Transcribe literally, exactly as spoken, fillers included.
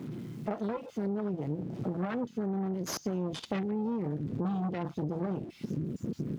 At Lake Vermilion, a run tournament is staged every year named after the lake.